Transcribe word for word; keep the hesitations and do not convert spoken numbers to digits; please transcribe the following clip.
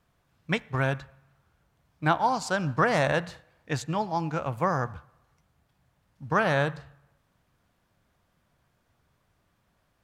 make bread. Now all of a sudden, bread is no longer a verb. Bread